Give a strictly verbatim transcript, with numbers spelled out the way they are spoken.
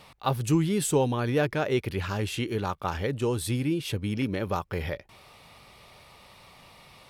افجویی Somalia کا ایک رہائشی علاقہ ہے جو زیریں شبیلی میں واقع ہے۔